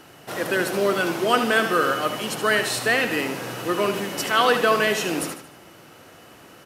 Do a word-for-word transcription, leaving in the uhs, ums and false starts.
If there's more than one member of each branch standing, we're going to tally donations.